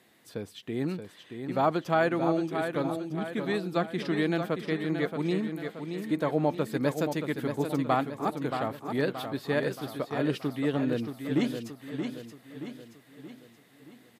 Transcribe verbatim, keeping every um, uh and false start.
feststehen. feststehen. Die Wahlbeteiligung ist ganz gut gewesen, sagt die Studierendenvertretung der Uni. Es geht darum, ob das Semesterticket für Bus und Bahn abgeschafft wird. Bisher ist es für alle Studierenden Pflicht.